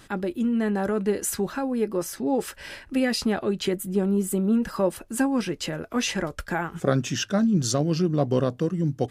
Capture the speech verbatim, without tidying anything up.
Aby inne narody słuchały jego słów, wyjaśnia ojciec Dionizy Mindhoff, założyciel ośrodka. Franciszkanin założył laboratorium